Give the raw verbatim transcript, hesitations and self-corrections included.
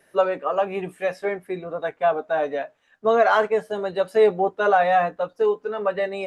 मतलब एक अलग ही रिफ्रेशमेंट फील होता था, क्या बताया जाए। मगर आज के समय में जब से ये बोतल आया है तब से उतना मजा नहीं